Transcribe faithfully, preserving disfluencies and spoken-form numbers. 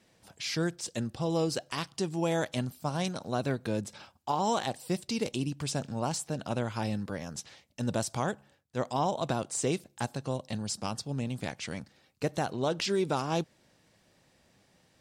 Shirts and polos, activewear, and fine leather goods, all at fifty to eighty percent less than other high-end brands. And the best part? They're all about safe, ethical, and responsible manufacturing. Get that luxury vibe